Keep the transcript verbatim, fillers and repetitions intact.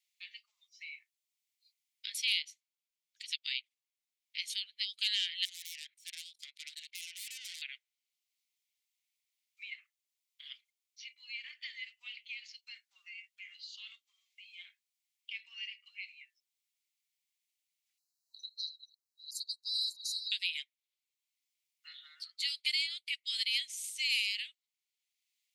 Verde como sea. Así es. Que se puede ir. Eso te busca la, la manera, se rebuscan, pero de que lo logran, lo logran. Mira, si pudieras tener cualquier superpoder, pero solo por un día, ¿qué poder escogerías? Otro día. Ajá. Yo creo que podría ser